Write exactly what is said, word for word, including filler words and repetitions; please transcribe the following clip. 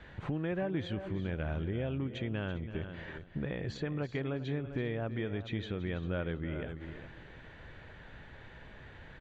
Funerali su funerali, è allucinante. Beh, sembra che la gente abbia deciso di andare via.